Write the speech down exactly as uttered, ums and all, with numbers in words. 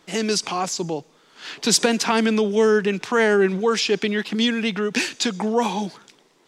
him is possible. To spend time in the word and prayer and worship in your community group, to grow.